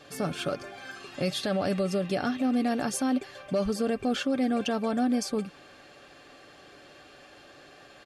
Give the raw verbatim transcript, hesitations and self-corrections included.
سال شد. اجتماع بزرگ اهل من العسل با حضور پرشور نوجوانان سوگ